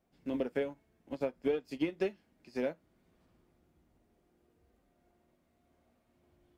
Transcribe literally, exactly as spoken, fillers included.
Nombre feo. Vamos a activar el siguiente. ¿Qué será?